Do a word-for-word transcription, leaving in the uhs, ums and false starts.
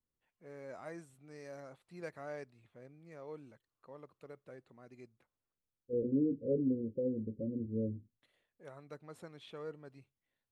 آه عايزني افتيلك عادي، فاهمني؟ اقول لك اقول لك الطريقه بتاعتهم عادي جدا. مين قول لي طيب بتعمل ازاي؟ عندك مثلا الشاورما دي،